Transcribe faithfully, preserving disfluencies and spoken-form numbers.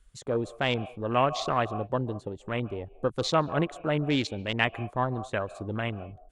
Cusco was famed for the large size and abundance of its reindeer, but for some unexplained reason they now confine themselves to the mainland.